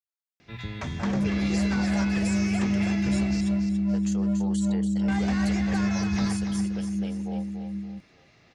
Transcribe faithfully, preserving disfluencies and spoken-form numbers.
That short posted and subsequently more.